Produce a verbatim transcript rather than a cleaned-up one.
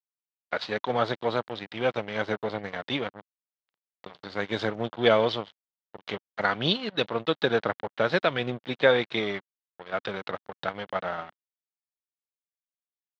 Así como hace cosas positivas, también hace cosas negativas, ¿no? Entonces hay que ser muy cuidadosos, porque para mí, de pronto, teletransportarse también implica de que voy a teletransportarme para